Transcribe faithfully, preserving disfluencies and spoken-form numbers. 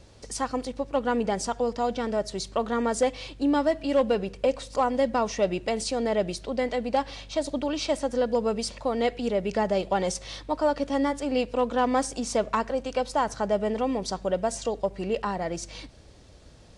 სახელმწიფო პროგრამიდან საყოველთაო ჯანდაცვის პროგრამაზე იმავე პირობებით ექვს წლამდე ბავშვები, პენსიონერები, სტუდენტები და შეზღუდული შესაძლებლობების მქონე პირები გადაიყვანეს. მოქალაქეთა ნაწილი პროგრამას ისევ აკრიტიკებს და აცხადებენ, რომ მომსახურება სრულყოფილი არ არის.